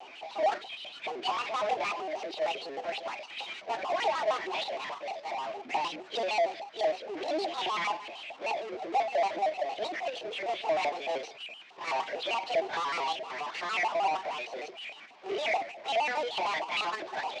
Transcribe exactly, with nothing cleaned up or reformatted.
court and that's how we got in the situation in the first place. The court has information about this, and is, is we have with, with, with the increase in traditional revenues uh, projected by uh, higher oil prices, we are barely at a balance budget.